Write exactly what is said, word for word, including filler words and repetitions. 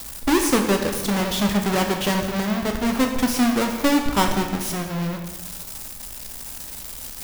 Be so good as to mention to the other gentlemen that we hope to see your full party this evening.